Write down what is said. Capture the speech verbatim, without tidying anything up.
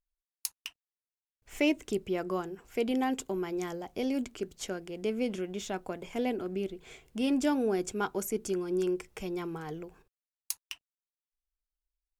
Faith Kipyegon, Ferdinand Omanyala, Eliud Kipchoge, David Rudisha kod Hellen Obiri gin jong'wech ma oseting'o nying Kenya malo.